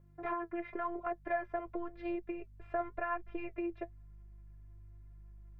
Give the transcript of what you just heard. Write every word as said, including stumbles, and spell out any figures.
रामकृष्णौ अत्र सम्पूज्येति सम्प्रार्थ्येति च